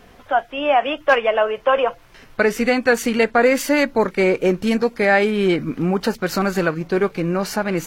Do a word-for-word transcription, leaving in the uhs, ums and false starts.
A ti, a Víctor y al auditorio. Presidenta, si le parece, porque entiendo que hay muchas personas del auditorio que no saben